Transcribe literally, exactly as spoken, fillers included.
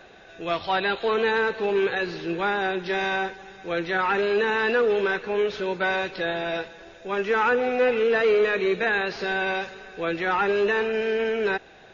وخلقناكم أزواجا وجعلنا نومكم سباتا وجعلنا الليل لباسا وجعلنا